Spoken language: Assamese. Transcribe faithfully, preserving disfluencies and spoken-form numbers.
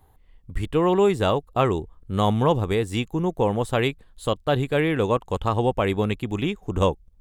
ভিতৰলৈ যাওক আৰু নম্ৰভাৱে যিকোনো কৰ্মচাৰীক স্বত্বাধিকাৰীৰ লগত কথা হ'ব পাৰিব নেকি বুলি সোধক।